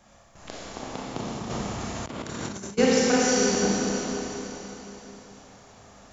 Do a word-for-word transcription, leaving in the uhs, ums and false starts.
Сбер спросила.